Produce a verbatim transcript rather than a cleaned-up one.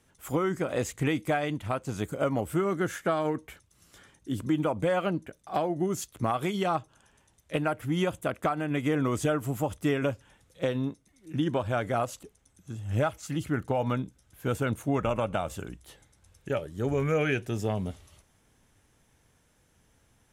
Früher als Klein hatte sich immer vorgestaut. Ich bin der Bernd August Maria. Und das wird, das kann ich Ihnen noch selber vertellen. Und lieber Herr Gast, herzlich willkommen für sein Froh, dass er da seid. Ja, jobben wir zusammen.